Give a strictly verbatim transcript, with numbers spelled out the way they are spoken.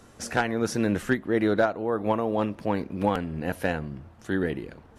It's Kyle, you're listening to freak radio dot org, one oh one point one F M, Free Radio.